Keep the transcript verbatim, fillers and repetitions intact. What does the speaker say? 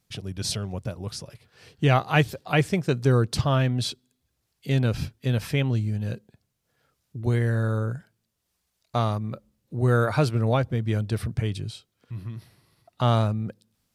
discern what that looks like. Yeah, I th- I think that there are times in a in a family unit where um, where husband and wife may be on different pages, mm-hmm. um,